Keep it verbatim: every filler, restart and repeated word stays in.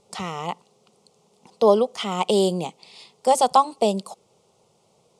ค้าตัวลูกค้าเองเนี่ยก็จะต้องเป็น